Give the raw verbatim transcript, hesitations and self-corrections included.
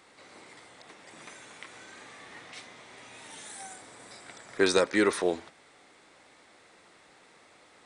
Here's that beautiful